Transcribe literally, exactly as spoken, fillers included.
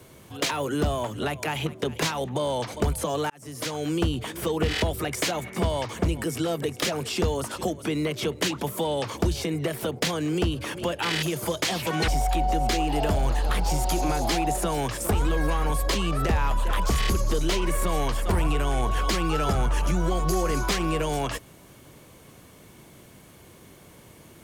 Outlaw, like I hit the Powerball. Once all eyes is on me, floating off like Southpaw. Niggas love to count yours, hoping that your paper fall. Wishing death upon me, but I'm here forever. Just get debated on, I just get my greatest on. Saint Laurent on speed dial, I just put the latest on. Bring it on, bring it on. You want war, then bring it on.